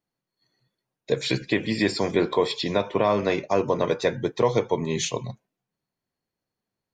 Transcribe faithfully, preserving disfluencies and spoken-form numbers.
Te wszystkie wizje są wielkości naturalnej albo nawet jakby trochę pomniejszone